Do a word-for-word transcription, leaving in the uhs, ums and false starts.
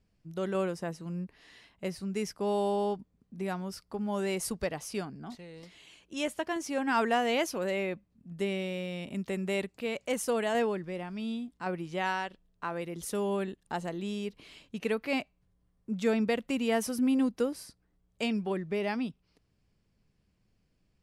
dolor, o sea, es un, es un disco, digamos, como de superación, ¿no? Sí. Y esta canción habla de eso, de, de entender que es hora de volver a mí, a brillar, a ver el sol, a salir, y creo que yo invertiría esos minutos en volver a mí.